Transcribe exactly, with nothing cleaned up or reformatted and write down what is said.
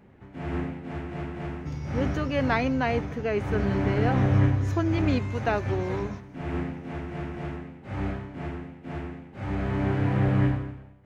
이쪽에 나인라이트가 있었는데요. 손님이 이쁘다고